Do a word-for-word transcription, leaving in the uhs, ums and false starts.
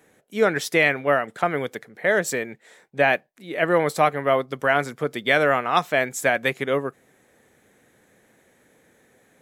you understand where I'm coming with the comparison that everyone was talking about what the Browns had put together on offense, that they could over.